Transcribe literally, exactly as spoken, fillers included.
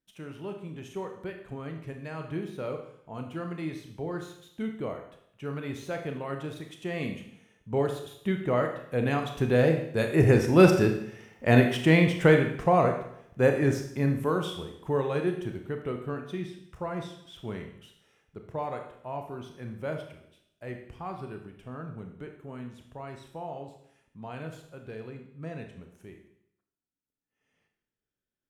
Investors looking to short Bitcoin can now do so on Germany's Börse Stuttgart, Germany's second largest exchange. Börse Stuttgart announced today that it has listed an exchange-traded product that is inversely correlated to the cryptocurrency's price swings. The product offers investors a positive return when Bitcoin's price falls, minus a daily management fee.